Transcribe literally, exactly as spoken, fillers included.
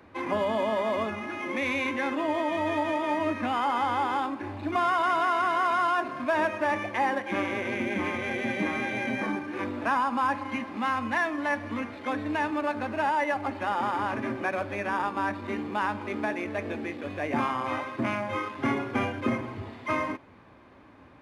Rózsám, s mást veszek el én. Rámás csizmám nem lesz lucskos, nem ragad rája a sár, mert az én rámás csizmám ti felétek többé sose jár.